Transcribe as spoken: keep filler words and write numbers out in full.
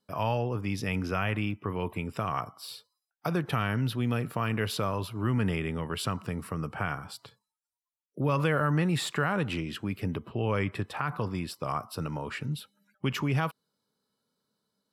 all of these anxiety-provoking thoughts. Other times, we might find ourselves ruminating over something from the past. Well, there are many strategies we can deploy to tackle these thoughts and emotions, which we have